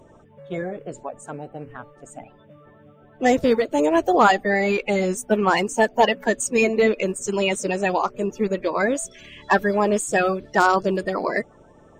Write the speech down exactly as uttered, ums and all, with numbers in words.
Here is what some of them have to say. My favorite thing about the library is the mindset that it puts me into instantly as soon as I walk in through the doors. Everyone is so dialed into their work.